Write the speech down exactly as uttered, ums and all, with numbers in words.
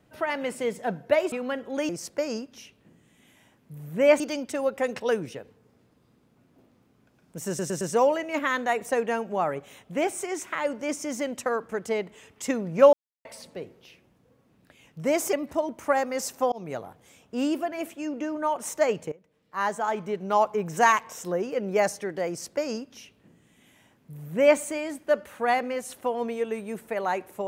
Premises a basic human speech, this leading to a conclusion. This is, this is all in your handout, so don't worry. This is how this is interpreted to your speech. This simple premise formula, even if you do not state it, as I did not exactly in yesterday's speech, this is the premise formula you fill out for